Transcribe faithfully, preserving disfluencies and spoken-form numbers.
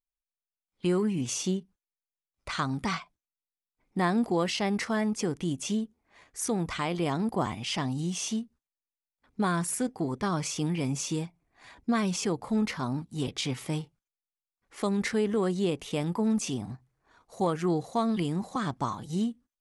刘禹锡，唐代。南国山川就地基，宋台两馆上依稀。马思古道行人歇，麦袖空城野雉飞。风吹落叶田宫景，火入荒林画宝衣。